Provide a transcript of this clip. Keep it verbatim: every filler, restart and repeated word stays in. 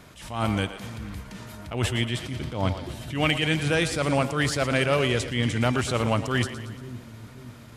It's fun that I wish we could just keep it going. If you want to get in today, seven one three, seven eight zero, E S P N's your number, seven one three